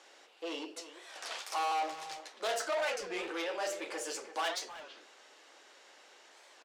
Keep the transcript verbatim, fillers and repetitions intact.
hate. Um, let's go right to the ingredient list because there's a bunch of